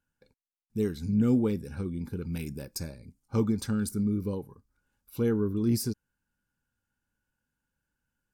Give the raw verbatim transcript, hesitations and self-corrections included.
There's no way that Hogan could have made that tag. Hogan turns the move over. Flair releases